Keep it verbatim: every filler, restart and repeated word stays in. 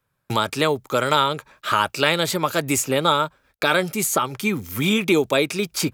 जिमांतल्या उपकरणांक हात लायन अशें म्हाका दिसलेंना कारण तीं सामकीं वीट येवपा इतलीं चिकट.